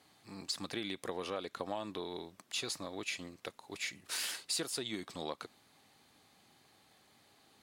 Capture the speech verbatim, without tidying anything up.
смотрели и провожали команду. Честно, очень так, очень сердце ёйкнуло, как